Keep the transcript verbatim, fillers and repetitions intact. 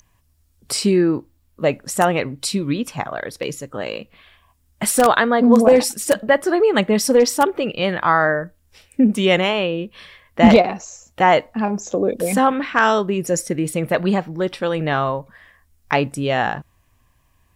to like selling it to retailers, basically. So I'm like, well, wow. there's so, that's what I mean. Like, there's so there's something in our D N A that yes, that absolutely somehow leads us to these things that we have literally no idea.